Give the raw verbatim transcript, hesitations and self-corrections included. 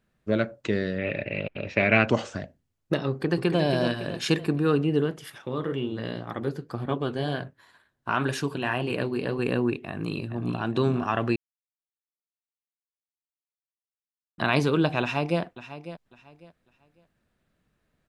بالك آه، سعرها تحفة. لا او كده كده شركة بي واي دي دلوقتي في حوار ال- عربيات الكهرباء ده عاملة شغل عالي قوي قوي قوي، يعني هم عندهم عربية. انا عايز اقول لك على حاجة.